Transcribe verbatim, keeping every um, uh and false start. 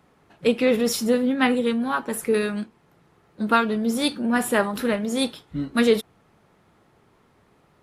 Et que je le suis devenue malgré moi, parce que on parle de musique, moi c'est avant tout la musique. Mm. Moi j'ai